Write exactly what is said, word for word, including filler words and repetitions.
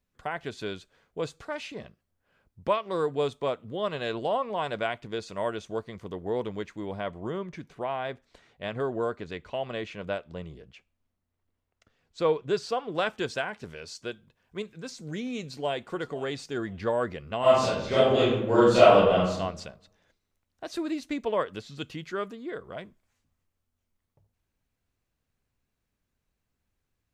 practices was prescient. Butler was but one in a long line of activists and artists working for the world in which we will have room to thrive, and her work is a culmination of that lineage. So there's some leftist activists that, I mean, this reads like critical race theory jargon, nonsense, jumbling word salad nonsense. That's who these people are. This is the teacher of the year, right?